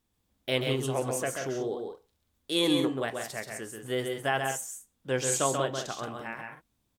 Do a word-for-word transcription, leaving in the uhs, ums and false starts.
and who's homosexual in West Texas. This, that's there's so much to unpack.